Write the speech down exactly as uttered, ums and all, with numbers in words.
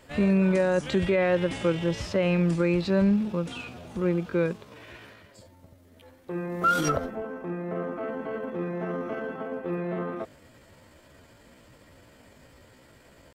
working uh, together for the same reason was really good.